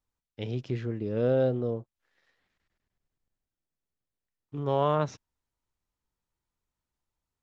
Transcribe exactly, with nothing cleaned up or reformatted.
Henrique e Juliano. Nossa,